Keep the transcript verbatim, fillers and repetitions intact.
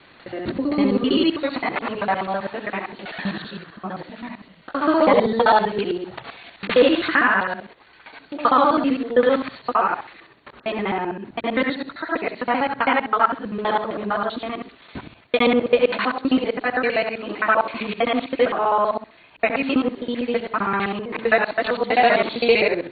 eighty percent people that love the parents oh, I love these. They have all of these little spots in them, and they're just perfect. So I have, I have lots of metal embellishments, and it helps me to separate everything out, condense it all. Everything is easy to find. There's a special bed here.